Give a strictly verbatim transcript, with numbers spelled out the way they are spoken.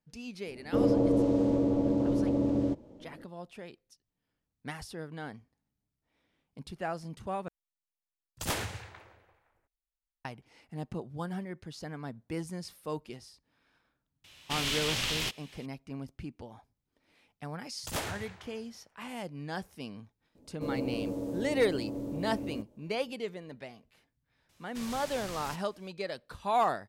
D J'd, and I was, it's, I was like, jack of all trades, master of none. In two thousand twelve, I and I put one hundred percent of my business focus on real estate and connecting with people. And when I started Case, I had nothing to my name, literally nothing, negative in the bank. My mother-in-law helped me get a car